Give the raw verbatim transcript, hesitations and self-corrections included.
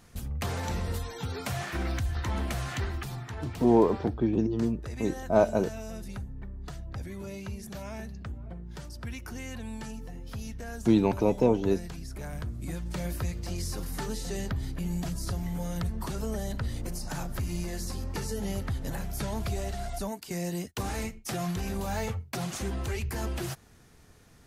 Pour, pour que j'élimine. Oui, ah, allez. Oui, donc l'Inter, j'ai.